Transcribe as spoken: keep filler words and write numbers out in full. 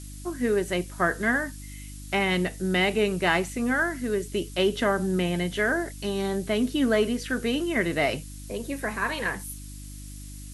who is a partner, and Megan Geisinger, who is the H R manager. And thank you, ladies, for being here today. Thank you for having us.